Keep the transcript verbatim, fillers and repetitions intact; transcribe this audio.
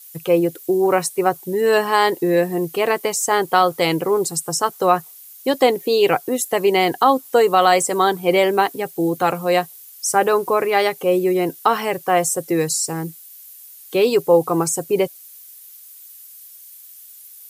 Keijut uurastivat myöhään yöhön kerätessään talteen runsasta satoa, joten Fiira ystävineen auttoi valaisemaan hedelmä- ja puutarhoja sadonkorjaaja Keijujen ahertaessa työssään. Keijupoukamassa pidettiin